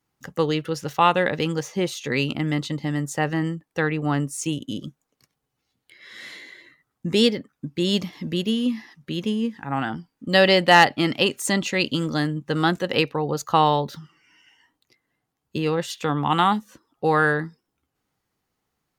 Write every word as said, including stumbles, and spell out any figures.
believed was the father of English history and mentioned him in seven thirty-one C E. Bede, Bede, Bede, Bede, I don't know, noted that in eighth century England, the month of April was called Eorstermonath, or